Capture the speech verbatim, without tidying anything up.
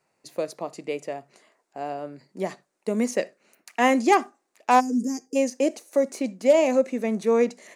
first-party data. Um, yeah, don't miss it. And yeah, um, that is it for today. I hope you've enjoyed